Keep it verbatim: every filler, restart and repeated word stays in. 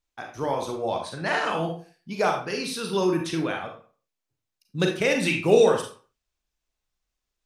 draws a walk. So now you got bases loaded, two out. Mackenzie Gore's